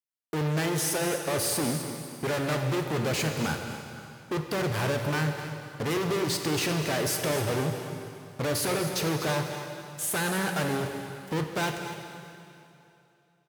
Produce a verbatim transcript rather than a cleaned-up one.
उन्नाइस सय अस्सी र नब्बे को दशकमा उत्तर भारतमा रेलवे स्टेशनका स्टलहरू र सडक छेउका साना अनि फुटपाथ